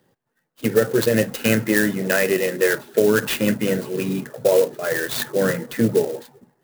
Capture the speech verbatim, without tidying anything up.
He represented Tampere United in their four Champions League qualifiers, scoring two goals.